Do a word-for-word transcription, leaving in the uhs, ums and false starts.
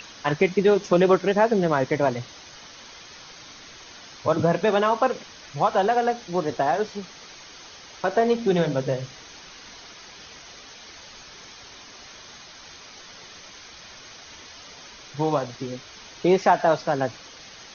Market की जो छोले भटूरे खाए तुमने मार्केट वाले, और घर पे बनाओ पर बहुत अलग अलग वो रहता है उसमें, पता नहीं क्यों नहीं बन पाता है। वो बात भी है, टेस्ट आता है उसका अलग।